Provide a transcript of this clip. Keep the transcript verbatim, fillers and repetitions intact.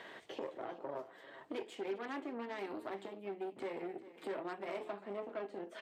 kit that I got. Literally, when I do my nails, I genuinely do do it on my bed. Like, I never go to the